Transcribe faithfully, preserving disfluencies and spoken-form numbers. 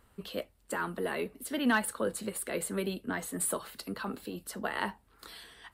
link it down below. It's really nice quality viscose and really nice and soft and comfy to wear.